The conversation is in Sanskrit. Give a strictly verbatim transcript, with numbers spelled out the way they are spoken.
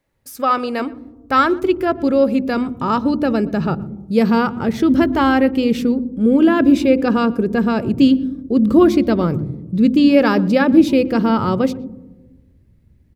स्वामिनं तान्त्रिकपुरोहितम् आहूतवन्तः, यः अशुभतारकेषु मूलाभिषेकः कृतः इति उद्घोषितवान्। द्वितीयराज्याभिषेकः आवश्यकः।